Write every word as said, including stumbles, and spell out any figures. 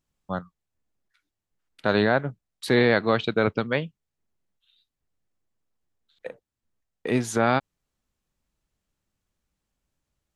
mano. Tá ligado? Você gosta dela também? Exato.